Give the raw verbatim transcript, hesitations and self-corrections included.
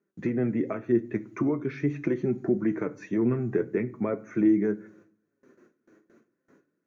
dienen die architekturgeschichtlichen Publikationen der Denkmalpflege